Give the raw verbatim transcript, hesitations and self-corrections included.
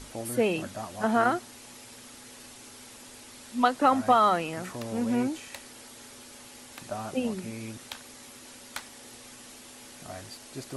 folder, Sei. Or uhum. Uma campanha. Right. Control uhum. H. Dot blockade. Alright, just